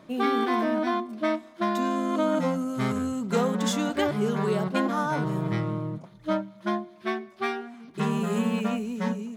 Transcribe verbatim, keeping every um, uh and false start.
To go to Sugar Hill way up in Harlem.